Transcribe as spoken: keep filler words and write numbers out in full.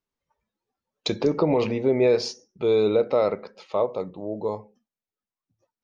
"Czy tylko możliwym jest, by letarg trwał tak długo?"